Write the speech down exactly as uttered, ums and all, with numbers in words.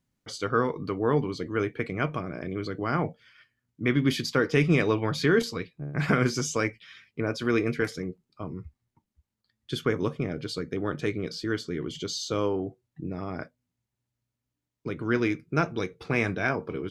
rest of her, the world was like really picking up on it. And he was like, wow, maybe we should start taking it a little more seriously. I was just like, you know, that's a really interesting um, just way of looking at it. Just like they weren't taking it seriously. It was just so not like really not like planned out, but it was